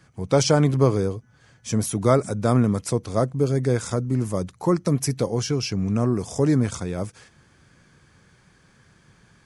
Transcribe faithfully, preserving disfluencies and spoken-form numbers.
באותה שעה נתברר שמסוגל אדם למצות רק ברגע אחד בלבד כל תמצית האושר שמונה לו לכל ימי חייו,